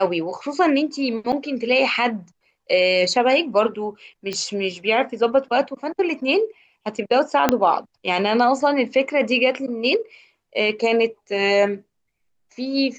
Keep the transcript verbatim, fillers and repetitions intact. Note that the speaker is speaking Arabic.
قوي، وخصوصا ان انت ممكن تلاقي حد آه، شبهك برضو مش مش بيعرف يظبط وقته، فانتوا الاتنين هتبداوا تساعدوا بعض. يعني انا اصلا الفكره دي جات لي منين؟ آه، كانت آه، في